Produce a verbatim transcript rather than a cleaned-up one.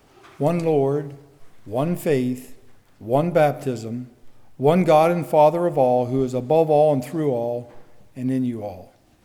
one Lord, one faith, one baptism, one God and Father of all, who is above all and through all and in you all.